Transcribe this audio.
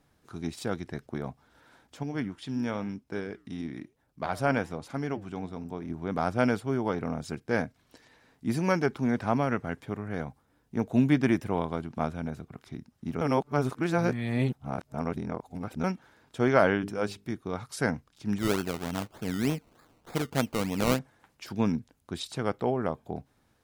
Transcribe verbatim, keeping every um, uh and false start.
그게 시작이 됐고요. 천구백육십 년대 이 마산에서 삼 일오 부정선거 이후에 마산의 소요가 일어났을 때 이승만 대통령이 담화를 발표를 해요. 이건 공비들이 들어와가지고 마산에서 그렇게 일어나서 그러자 네. 아, 나눠지나 공가는 저희가 알다시피 그 학생 김주열이라고 하는 학생이 페르탄 떠민에 죽은 그 시체가 떠올랐고